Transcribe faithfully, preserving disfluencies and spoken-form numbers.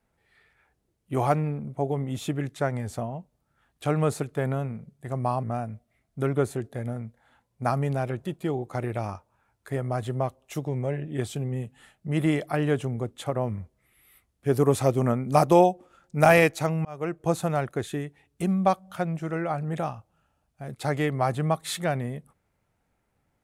요한복음 이십일 장에서 젊었을 때는 내가 마음만, 늙었을 때는 남이 나를 띠띠우고 가리라, 그의 마지막 죽음을 예수님이 미리 알려준 것처럼 베드로 사도는 나도 나의 장막을 벗어날 것이 임박한 줄을 알미라. 자기의 마지막 시간이